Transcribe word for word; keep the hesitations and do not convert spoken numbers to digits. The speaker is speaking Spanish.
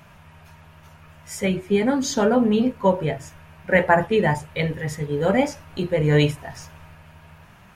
Se hicieron solo mil copias, repartidas entre seguidores y periodistas.